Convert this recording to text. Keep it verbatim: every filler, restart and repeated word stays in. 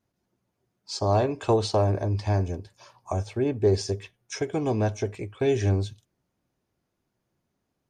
Sine, cosine, and tangent are three basic trigonometric equations